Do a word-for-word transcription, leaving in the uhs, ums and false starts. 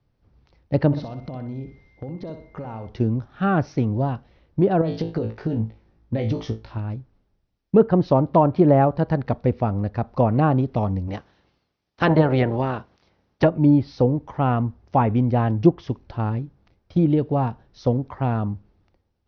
ในคำสอนตอนนี้ผมจะกล่าวถึงห้าสิ่งว่ามีอะไรจะเกิดขึ้นในยุคสุดท้ายเมื่อคำสอนตอนที่แล้วถ้าท่านกลับไปฟังนะครับก่อนหน้านี้ตอนหนึ่งเนี่ยท่านได้เรียนว่าจะมีสงครามฝ่ายวิญญาณยุคสุดท้ายที่เรียกว่าสงคราม